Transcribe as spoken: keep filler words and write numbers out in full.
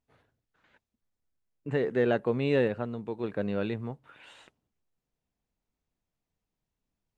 de, de la comida y dejando un poco el canibalismo.